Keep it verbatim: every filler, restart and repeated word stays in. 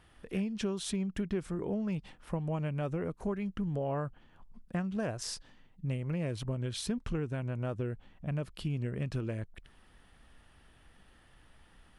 The angels seem to differ only from one another according to more and less, namely as one is simpler than another and of keener intellect.